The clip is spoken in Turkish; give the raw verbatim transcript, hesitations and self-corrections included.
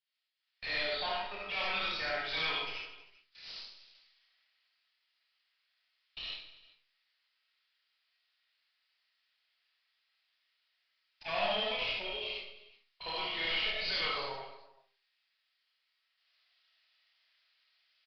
Ee, sonra da bir oynarız yani güzel olur. Tamam olur olur. Olur görüşmek üzere o zaman.